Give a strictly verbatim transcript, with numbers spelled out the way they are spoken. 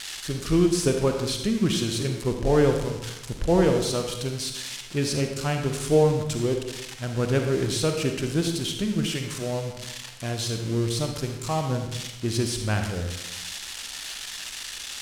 concludes that what distinguishes incorporeal from corporeal substance is a kind of form to it, and whatever is subject to this distinguishing form, as it were something common, is its matter.